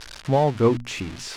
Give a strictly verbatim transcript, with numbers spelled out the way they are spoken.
Small goat cheese.